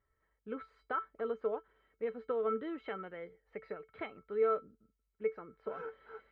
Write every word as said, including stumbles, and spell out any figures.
lusta eller så. Men jag förstår om du känner dig sexuellt kränkt. Och jag liksom så.